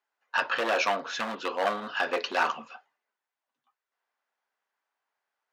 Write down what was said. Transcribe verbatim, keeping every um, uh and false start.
Après la jonction du Rhône avec l'Arve.